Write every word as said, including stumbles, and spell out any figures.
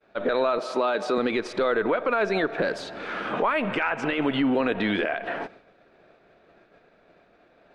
I've got a lot of slides, so let me get started. Weaponizing your pets. Why in God's name would you want to do that?